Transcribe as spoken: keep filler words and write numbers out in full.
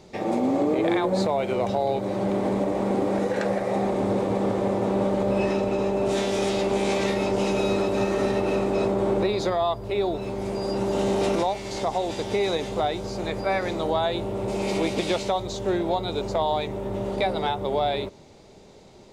the outside of the hog. These are our keel blocks to hold the keel in place, and if they're in the way, we can just unscrew one at a time, get them out of the way.